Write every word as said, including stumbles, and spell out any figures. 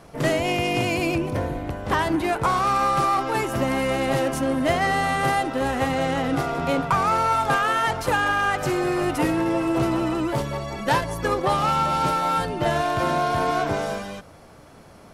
And you're always there to lend a hand in all I try to do. That's the wonder